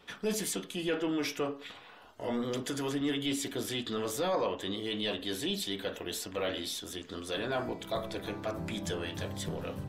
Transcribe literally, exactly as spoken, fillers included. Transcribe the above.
Знаете, все-таки я думаю, что вот эта вот энергетика зрительного зала, вот энергия зрителей, которые собрались в зрительном зале, она вот как-то как подпитывает актера.